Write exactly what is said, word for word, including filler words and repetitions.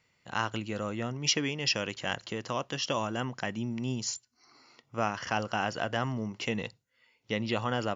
عقلگرایان میشه به این اشاره کرد که اعتقاد داشته عالم قدیم نیست و خلق از عدم ممکنه، یعنی جهان از